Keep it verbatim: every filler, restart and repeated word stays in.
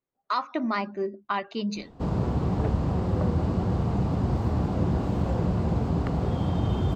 After Michael Arcangel.